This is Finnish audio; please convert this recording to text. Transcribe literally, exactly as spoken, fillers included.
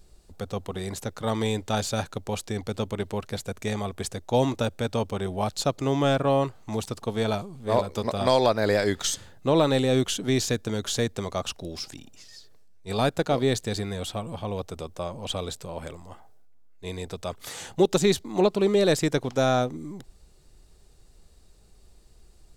Petopodin Instagramiin tai sähköpostiin petopodipodcast at gmail piste com tai Petopodin WhatsApp-numeroon. Muistatko vielä? vielä no, tota, nolla neljä yksi nolla neljä yksi viisi seitsemän yksi seitsemän kaksi kuusi viisi. Niin laittakaa viestiä sinne, jos haluatte tota, osallistua ohjelmaan. Niin, niin, tota. Mutta siis mulla tuli mieleen siitä, kun tämä